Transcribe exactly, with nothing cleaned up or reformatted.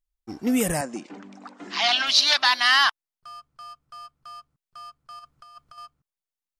New Year Radi. Hayalusia bana.